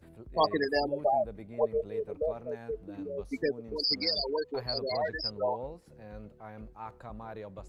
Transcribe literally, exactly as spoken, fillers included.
talking to them about in the beginning, later Cornet, then Bassoon in, uh, I have a project on walls, and I'm Aka Mario Bassoon.